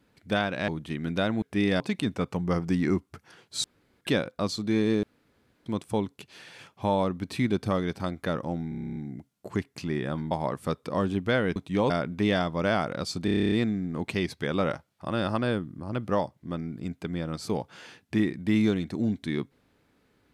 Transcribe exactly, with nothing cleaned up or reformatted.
Där är O G. Men däremot, det, jag tycker inte att de behövde ge upp så mycket. Alltså det är som att folk har betydligt högre tankar om Quickly än vad har. För att R J Barrett, ja, det är vad det är. Alltså det är en okej spelare. Han är, han är, han är bra, men inte mer än så. Det, det gör inte ont att ge upp.